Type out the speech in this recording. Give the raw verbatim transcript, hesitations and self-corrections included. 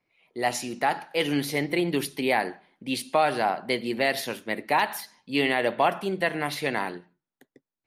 La ciutat és un centre industrial, disposa de diversos mercats i un aeroport internacional.